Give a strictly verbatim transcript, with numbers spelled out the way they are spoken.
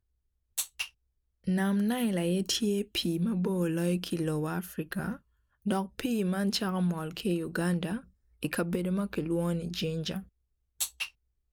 Nam Nile aye tye pii mabor loyo ki i lobo Africa dok pii man cako mol ki i Uganda i kabedo ma kilwongo ni Jinja.